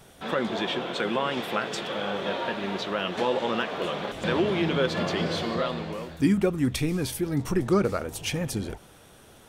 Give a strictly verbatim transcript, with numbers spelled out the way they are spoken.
Prone position, so lying flat, uh, they're pedalling this around while on an aqualung. They're all university teams from around the world. The U W team is feeling pretty good about its chances at